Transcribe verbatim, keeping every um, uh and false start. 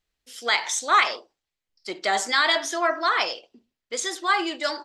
reflects light. So it does not absorb light. This is why you don't